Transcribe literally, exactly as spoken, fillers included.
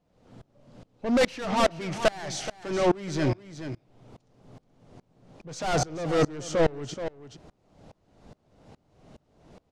What makes your heart beat fast for no reason besides the love of your soul?